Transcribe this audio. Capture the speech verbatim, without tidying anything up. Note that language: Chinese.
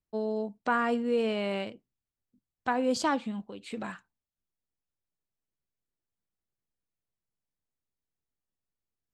八月八月下旬回去吧。